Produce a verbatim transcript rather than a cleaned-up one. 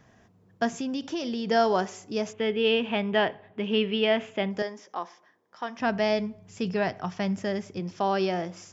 A syndicate leader was yesterday handed the heaviest sentence of contraband cigarette offences in four years